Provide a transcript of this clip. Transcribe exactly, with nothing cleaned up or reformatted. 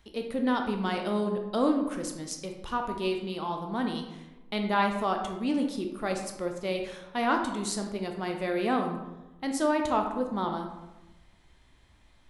It could not be my own, own Christmas if Papa gave me all the money, and I thought to really keep Christ's birthday, I ought to do something of my very own, and so I talked with Mama.